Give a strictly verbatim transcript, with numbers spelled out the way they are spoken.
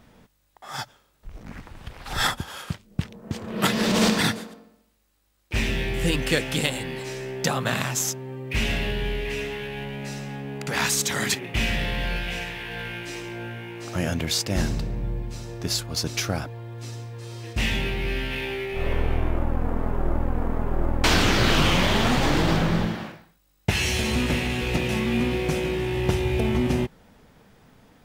Think again, dumbass. Bastard. I understand. This was a trap.